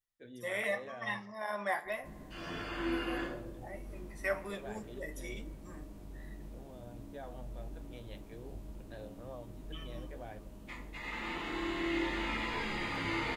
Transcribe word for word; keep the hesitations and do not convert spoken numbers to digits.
Kiểu gì thế em là... đang mẹt đấy. Đấy, xem vui vui giải trí. Đúng rồi, chứ ông không còn thích nghe nhạc kiểu bình thường đúng không? Chỉ thích nghe mấy cái bài